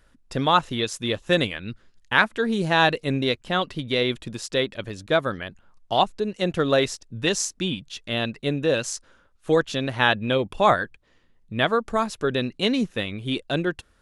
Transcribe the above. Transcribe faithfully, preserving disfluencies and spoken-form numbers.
Timotheus the Athenian, after he had in the account he gave to the state of his government often interlaced this speech, and in this fortune had no part, never prospered in anything he undertook.